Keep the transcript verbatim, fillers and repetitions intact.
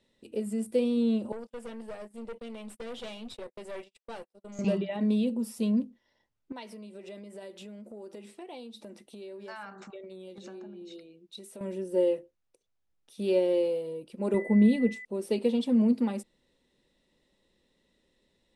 Existem outras amizades independentes da gente, apesar de, tipo, ah, todo mundo ali é Sim, amigo, sim, mas o nível de amizade de um com o outro é diferente. Tanto que eu e essa exato. amiga minha Exatamente. de, de São José, que é que morou comigo, tipo, eu sei que a gente é muito mais